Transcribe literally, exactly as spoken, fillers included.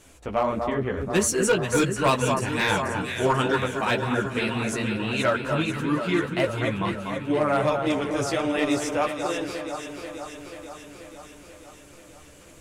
to volunteer here. This is a good problem to have. four hundred to five hundred families in need are coming through here every month. You want to help me with this young lady's stuff, please?